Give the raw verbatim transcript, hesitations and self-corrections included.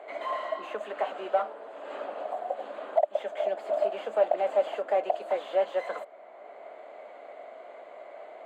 نشوف لك حبيبه، نشوف شنو كتبتي لي. شوف البنات هاد الشوكه هادي كيفاش جات جات